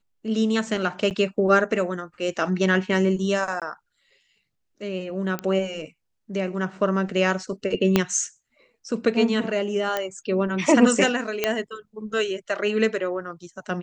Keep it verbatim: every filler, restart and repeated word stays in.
líneas en las que hay que jugar, pero bueno, que también al final del día eh, una puede de alguna forma crear sus pequeñas, sus pequeñas Ujú. realidades, que bueno, quizás no sean Sí. las realidades de todo el mundo y es terrible, pero bueno, quizás también